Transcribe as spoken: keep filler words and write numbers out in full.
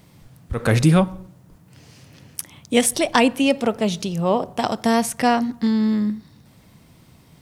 Pro každýho? Jestli í té je pro každýho, ta otázka... Mm,